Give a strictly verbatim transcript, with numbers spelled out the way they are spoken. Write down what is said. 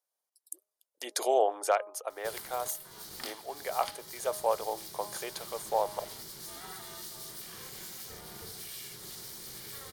Die Drohungen seitens Amerikas nehmen ungeachtet dieser Forderungen konkretere Formen an.